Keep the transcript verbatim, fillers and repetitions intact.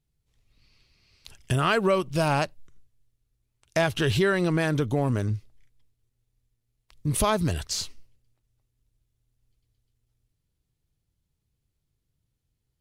And I wrote that after hearing Amanda Gorman in five minutes.